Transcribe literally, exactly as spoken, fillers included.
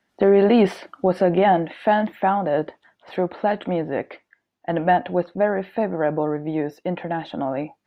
The release was again fan-funded through Pledge Music, and met with very favorable reviews internationally.